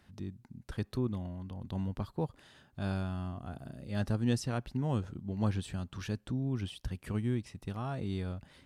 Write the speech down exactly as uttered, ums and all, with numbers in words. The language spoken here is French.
dès, très tôt dans, dans, dans mon parcours euh, est intervenu assez rapidement. Bon, moi, je suis un touche-à-tout, je suis très curieux, et cetera. Et, euh,